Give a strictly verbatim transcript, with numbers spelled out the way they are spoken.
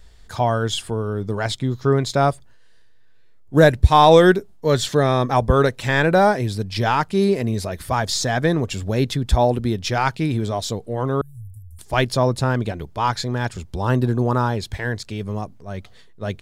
cars for the rescue crew and stuff. Red Pollard was from Alberta, Canada. He's the jockey, and he's like five seven, which is way too tall to be a jockey. He was also ornery, fights all the time. He got into a boxing match, was blinded in one eye. His parents gave him up like like